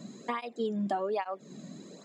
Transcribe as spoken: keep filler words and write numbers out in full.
街見到有